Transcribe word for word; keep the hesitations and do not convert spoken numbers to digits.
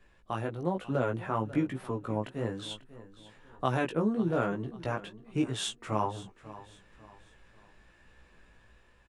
I had not learned how beautiful God is. I had only learned that He is strong.